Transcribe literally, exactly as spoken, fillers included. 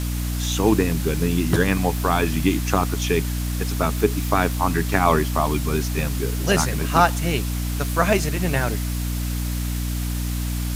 so damn good. Then you get your animal fries, you get your chocolate shake. It's about fifty-five hundred calories probably, but it's damn good. It's Listen, hot take. The fries at In-N-Out are